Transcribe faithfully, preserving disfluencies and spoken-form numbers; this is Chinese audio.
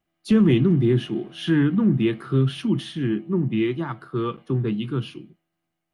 尖尾弄蝶属是弄蝶科竖翅弄蝶亚科中的一个属。